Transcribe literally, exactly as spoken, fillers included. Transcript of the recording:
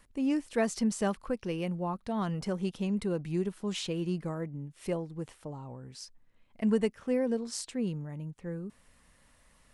The youth dressed himself quickly and walked on until he came to a beautiful shady garden filled with flowers, and with a clear little stream running through.